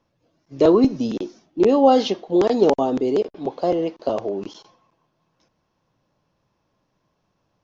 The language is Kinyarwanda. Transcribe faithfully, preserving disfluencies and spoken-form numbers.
dawidi niwe waje ku mwanya wa mbere mu karere ka huye